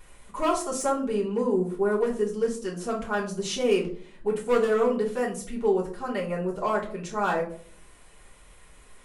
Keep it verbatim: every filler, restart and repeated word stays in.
Across the sunbeam move, wherewith is listed sometimes the shade, which for their own defence people with cunning and with art contrive.